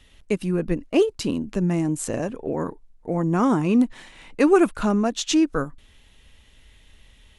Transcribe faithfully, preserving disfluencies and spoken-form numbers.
If you had been eighteen, the man said, or, or nine, it would have come much cheaper.